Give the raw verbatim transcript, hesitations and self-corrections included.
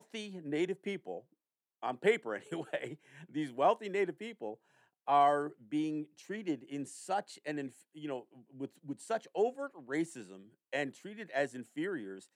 wealthy Native people, on paper anyway, these wealthy Native people are being treated in such an, inf- you know, with with such overt racism and treated as inferiors